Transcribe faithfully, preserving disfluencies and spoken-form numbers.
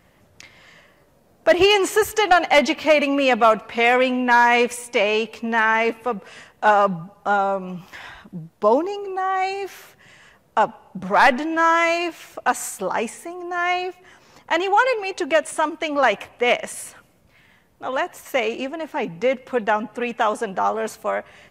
But he insisted on educating me about paring knife, steak knife, uh, uh, um, boning knife, a bread knife, a slicing knife, and he wanted me to get something like this. Now let's say, even if I did put down three thousand dollars for